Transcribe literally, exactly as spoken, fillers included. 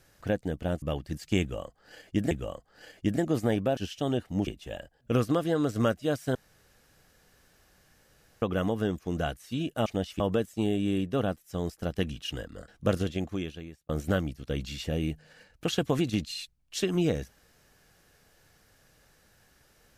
konkretne prac bałtyckiego, jednego, jednego z najbardziej czyszczonych w świecie. Rozmawiam z Matiasem, programowym Fundacji, a na świecie obecnie jej doradcą strategicznym. Bardzo dziękuję, że jest Pan z nami tutaj dzisiaj. Proszę powiedzieć, czym jest